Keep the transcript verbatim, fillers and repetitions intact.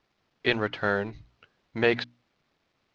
in return, makes